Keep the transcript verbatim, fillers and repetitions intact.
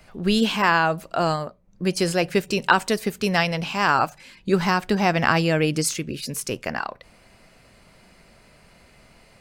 we have, uh, which is like fifteen, after fifty-nine and a half, you have to have an I R A distributions taken out.